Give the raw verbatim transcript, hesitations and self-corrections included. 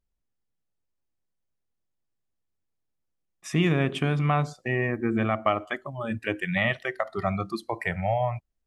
Sí, de hecho es más eh, desde la parte como de entretenerte, capturando tus Pokémon.